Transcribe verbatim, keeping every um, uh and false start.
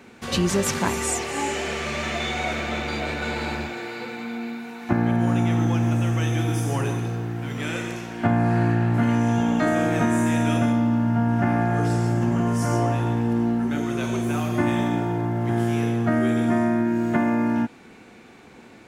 Jesus Christ. Good morning, everyone. How's everybody doing this morning? Doing good? Go ahead and stand up. Worship the Lord this morning. Remember that without Him, we can't do anything.